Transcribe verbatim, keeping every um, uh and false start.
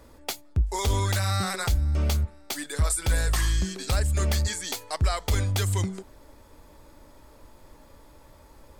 Oh nana, we the hustle every day. Life no be easy. I black when the from.